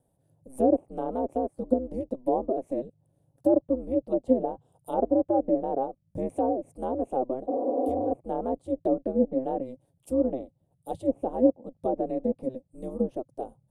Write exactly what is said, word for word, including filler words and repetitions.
जर स्नानाचा सुगंधित बॉम्ब असेल तर तुम्ही त्वचेला आर्द्रता देणारा भेसाळ स्नान साबण किंवा स्नानाची टवटवी देणारी चूर्णे अशी सहाय्यक उत्पादने देखील निवडू शकता.